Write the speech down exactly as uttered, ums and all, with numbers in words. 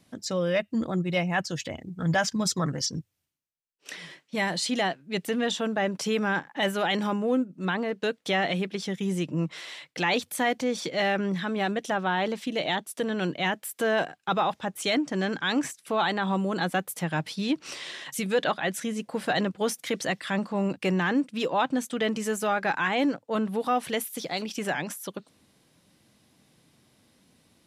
zu retten und wiederherzustellen. Und das muss man wissen. Ja, Sheila, jetzt sind wir schon beim Thema. Also ein Hormonmangel birgt ja erhebliche Risiken. Gleichzeitig ähm, haben ja mittlerweile viele Ärztinnen und Ärzte, aber auch Patientinnen Angst vor einer Hormonersatztherapie. Sie wird auch als Risiko für eine Brustkrebserkrankung genannt. Wie ordnest du denn diese Sorge ein und worauf lässt sich eigentlich diese Angst zurück?